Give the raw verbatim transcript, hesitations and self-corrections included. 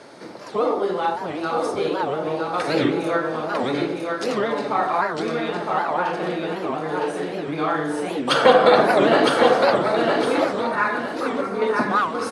Totally laughing out of state, running up to New York, New York, we were in the car, we were in the car, I don't even know, we were listening, we are insane. We were